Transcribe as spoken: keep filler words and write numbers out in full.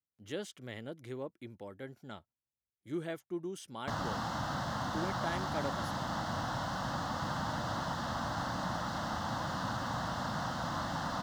Just मेहनत घेवप important ना. You have two do smart work. तुवें टायम काडप आसता.